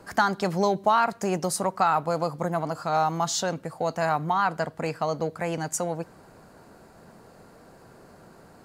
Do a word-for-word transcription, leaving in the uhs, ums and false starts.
Танків «Леопард» і до сорока бойових броньованих машин піхоти «Мардер» приїхали до України. Це